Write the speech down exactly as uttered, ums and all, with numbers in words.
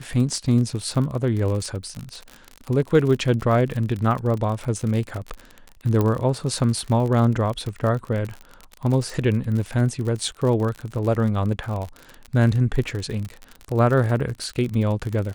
faint stains of some other yellow substance. A liquid which had dried and did not rub off as the makeup, and there were also some small round drops of dark red, almost hidden in the fancy red scroll work of the lettering on the towel, meant in Pitcher's ink. The latter had escaped me altogether.